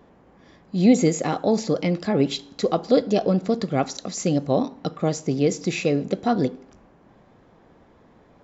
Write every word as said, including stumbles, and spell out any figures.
Users are also encouraged to upload their own photographs of Singapore across the years to share with the public.